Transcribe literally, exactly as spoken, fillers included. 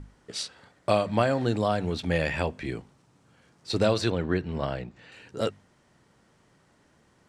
Yes. Uh, my only line was, "May I help you?" So that was the only written line. Uh,